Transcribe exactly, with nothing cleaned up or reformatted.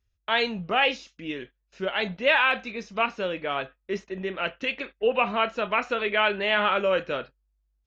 Ein Beispiel für ein derartiges Wasserregal ist in dem Artikel Oberharzer Wasserregal näher erläutert.